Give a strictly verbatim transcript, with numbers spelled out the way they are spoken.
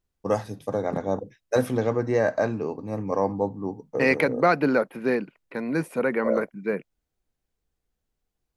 ورحت تتفرج على غابة. تعرف الغابة دي أقل أغنية لمروان بابلو هي كانت آه، بعد الاعتزال، كان لسه راجع من الاعتزال.